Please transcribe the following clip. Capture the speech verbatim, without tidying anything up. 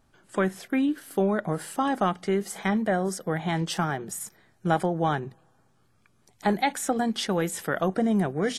For three, four, or five octaves handbells or hand chimes, Level one. An excellent choice for opening a worship